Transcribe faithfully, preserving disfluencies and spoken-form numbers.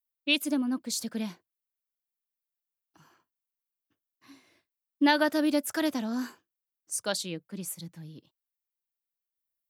いつでもノックしてくれ。長旅で疲れたろ。少しゆっくりするといい。